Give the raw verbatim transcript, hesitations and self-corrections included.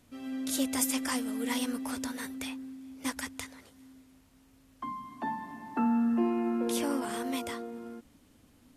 消えた世界を羨むことなんてなかったのに。今日は雨だ。